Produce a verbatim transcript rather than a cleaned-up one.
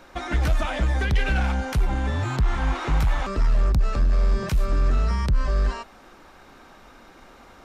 Because I have figured it out.